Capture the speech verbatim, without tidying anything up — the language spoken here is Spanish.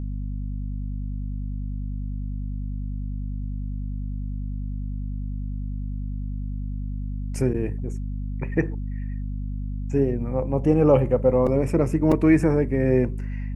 Sí, es- sí, no, no tiene lógica, pero debe ser así como tú dices de que